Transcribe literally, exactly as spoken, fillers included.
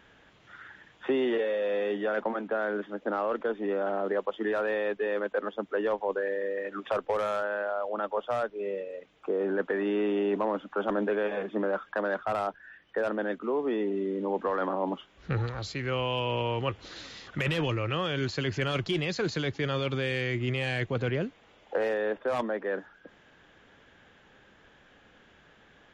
Sí, eh, ya le comenté al seleccionador que si habría posibilidad de, de meternos en playoff o de luchar por eh, alguna cosa, que, que le pedí, vamos, expresamente que si me dej, que me dejara quedarme en el club y no hubo problema, vamos. Ha sido, bueno, benévolo, ¿no? El seleccionador. ¿Quién es el seleccionador de Guinea Ecuatorial? Eh, Esteban Becker.